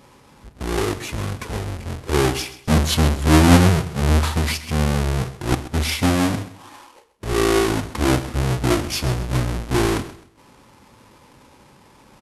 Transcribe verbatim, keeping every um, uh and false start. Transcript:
actually come to pass. It's a very interesting episode, uh, talking about something